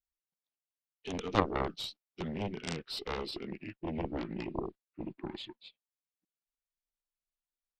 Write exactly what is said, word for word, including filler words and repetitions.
In other words, the mean acts as an equilibrium lever for the process.